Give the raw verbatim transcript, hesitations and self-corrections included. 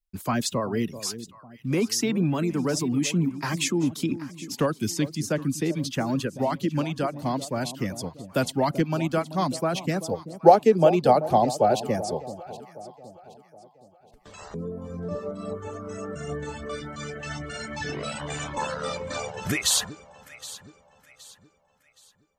and five-star ratings. Make saving money the resolution you actually keep. Start the sixty-second savings challenge at rocketmoney.com slash cancel. That's rocketmoney.com slash cancel. rocketmoney.com slash cancel. This